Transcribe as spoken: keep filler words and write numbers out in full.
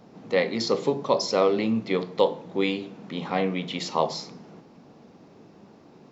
There IS A Food Court Selling Deodeok Gui behind Reggie's House